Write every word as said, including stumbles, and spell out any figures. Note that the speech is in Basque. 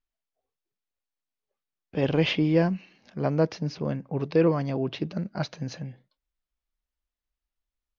Perrexila landatzen zuen urtero baino gutxitan hazten zen.